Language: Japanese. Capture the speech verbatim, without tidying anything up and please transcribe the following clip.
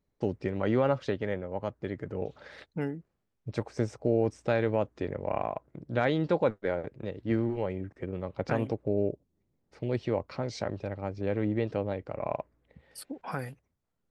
そうっていうのは、まあ、言わなくちゃいけないのは分かってるけど、はい。直接こう伝える場っていうのは、ライン とかではね、言うは言うけど、なんかちゃんはい。とこう、その日は感謝みたいな感じでやるイベントはないから、そう、はい。